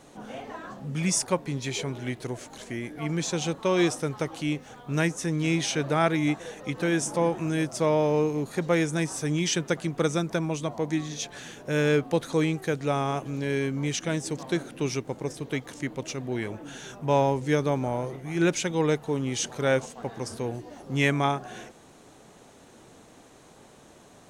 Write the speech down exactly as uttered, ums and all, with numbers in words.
blisko pięćdziesiąt litrów krwi i myślę, że to jest ten taki najcenniejszy dar i, i to jest to, co chyba jest najcenniejszym takim prezentem, można powiedzieć, pod choinkę dla mieszkańców, tych, którzy po prostu tej krwi potrzebują, bo wiadomo, lepszego leku niż krew po prostu nie ma.